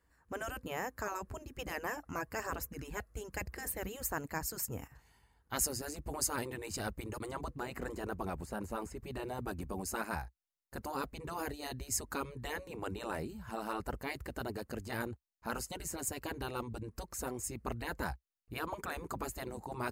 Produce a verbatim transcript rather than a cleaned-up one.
Menurutnya, kalaupun dipidana, maka harus dilihat tingkat keseriusan kasusnya. Asosiasi Pengusaha Indonesia Apindo menyambut baik rencana penghapusan sanksi pidana bagi pengusaha. Ketua Apindo Haryadi Sukamdani menilai hal-hal terkait ketenagakerjaan harusnya diselesaikan dalam bentuk sanksi perdata. Ia mengklaim kepastian hukum